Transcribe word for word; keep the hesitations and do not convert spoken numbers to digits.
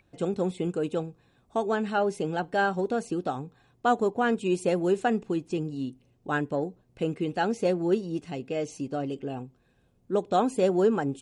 總統選舉中，學運後成立嘅好多小黨，包括關注社會分配正義、環保、平權等社會議題嘅時代力量、綠黨社會民主